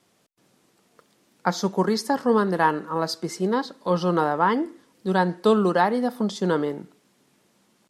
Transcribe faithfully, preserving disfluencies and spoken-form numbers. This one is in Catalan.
Els socorristes romandran en les piscines o zona de bany durant tot l'horari de funcionament.